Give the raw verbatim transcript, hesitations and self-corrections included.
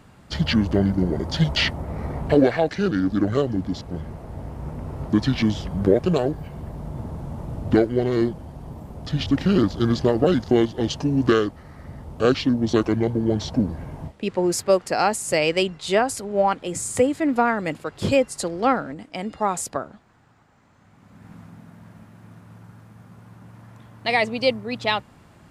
Teachers don't even want to teach. How, well, how can they if they don't have no discipline? The teachers walking out, don't want to teach the kids, and it's not right for a school that actually was like a number one school. People who spoke to us say they just want a safe environment for kids to learn and prosper. Now, guys, we did reach out